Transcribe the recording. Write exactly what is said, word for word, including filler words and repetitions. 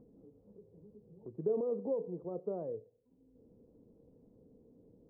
У тебя мозгов не хватает.